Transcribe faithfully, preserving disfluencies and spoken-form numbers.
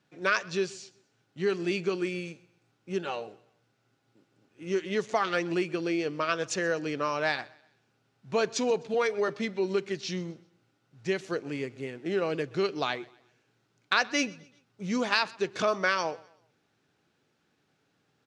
not just you're legally, you know, you're, you're fine legally and monetarily and all that, but to a point where people look at you differently again, you know, in a good light. I think you have to come out